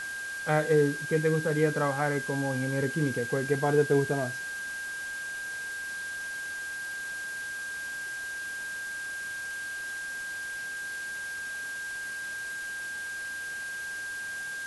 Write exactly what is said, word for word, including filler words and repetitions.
Ah, eh, ¿qué te gustaría trabajar eh, como ingeniero químico? ¿Cuál- ¿Qué parte te gusta más?